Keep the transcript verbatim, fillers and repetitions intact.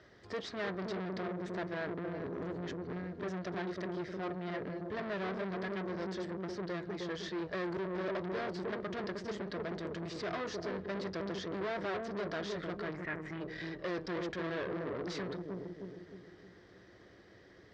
stycznia będziemy tą wystawę również prezentowali w takiej formie plenerowej, no tak aby dotrzeć po prostu do jak najszerszej grupy odbiorców. Na początek w styczniu to będzie oczywiście Olsztyn, będzie to też Iława. Co do dalszych lokalizacji to jeszcze się tu